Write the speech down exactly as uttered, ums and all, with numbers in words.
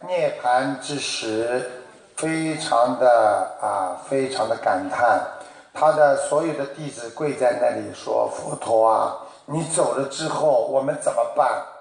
涅槃之时，非常的啊，非常的感叹。他的所有的弟子跪在那里说：“佛陀啊，你走了之后，我们怎么办？”